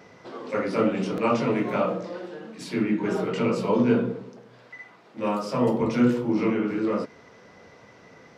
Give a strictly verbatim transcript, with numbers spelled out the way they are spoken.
dragi zamjeniče načelnika i svi vi koji ste večeras ovdje. Na samom početku želio bih da izrazim